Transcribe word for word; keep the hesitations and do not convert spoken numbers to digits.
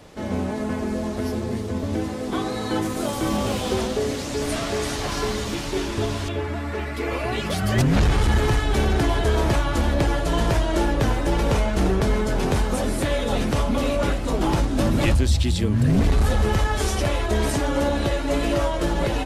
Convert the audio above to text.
術式順体